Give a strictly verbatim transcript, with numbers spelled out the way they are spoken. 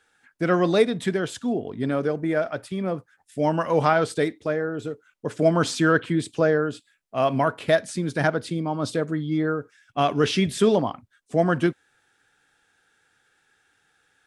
that are related to their school. You know, there'll be a, a team of former Ohio State players or, or former Syracuse players. Uh, Marquette seems to have a team almost every year. Uh, Rashid Suleiman, former Duke